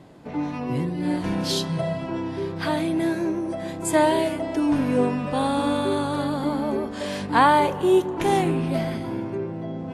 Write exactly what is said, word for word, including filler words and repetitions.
原来是还能再度拥抱，爱一个人